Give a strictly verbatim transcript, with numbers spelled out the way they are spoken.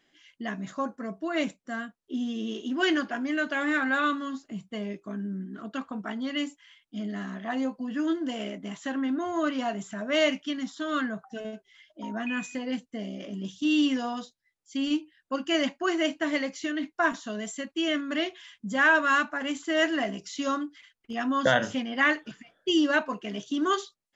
la mejor propuesta. Y, y bueno, también la otra vez hablábamos este, con otros compañeros en la Radio Cuyún de, de hacer memoria, de saber quiénes son los que eh, van a ser este, elegidos, ¿sí? Porque después de estas elecciones PASO de septiembre ya va a aparecer la elección, digamos, claro, general efectiva, porque elegimos